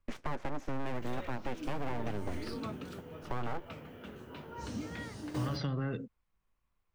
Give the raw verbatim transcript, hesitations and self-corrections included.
İsterseniz sizinle birlikte tahta içmeye devam ederiz demiş. Sonra? Daha sonra da